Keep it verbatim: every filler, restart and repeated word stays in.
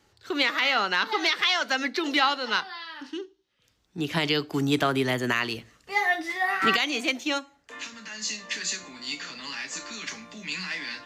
后面还有呢，后面还有咱们中标的呢。你看这个古泥到底来自哪里？不想知道。你赶紧先听。他们担心这些古泥可能来自各种不明来源。